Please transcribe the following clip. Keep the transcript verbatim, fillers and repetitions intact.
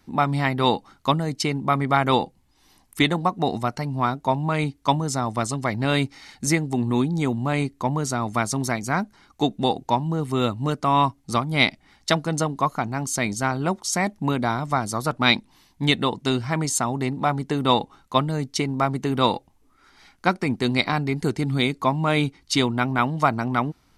ba mươi hai độ, có nơi trên ba mươi ba độ. Phía Đông Bắc Bộ và Thanh Hóa có mây, có mưa rào và dông vài nơi. Riêng vùng núi nhiều mây, có mưa rào và dông rải rác. Cục bộ có mưa vừa, mưa to, gió nhẹ. Trong cơn dông có khả năng xảy ra lốc sét, mưa đá và gió giật mạnh. Nhiệt độ từ hai mươi sáu đến ba mươi tư độ, có nơi trên ba mươi tư độ. Các tỉnh từ Nghệ An đến Thừa Thiên Huế có mây, chiều nắng nóng và nắng nóng.